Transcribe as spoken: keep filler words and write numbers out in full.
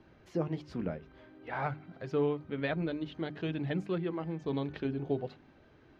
ist auch nicht zu leicht. Ja, also wir werden dann nicht mehr Grill den Hensler hier machen, sondern Grill den Robert.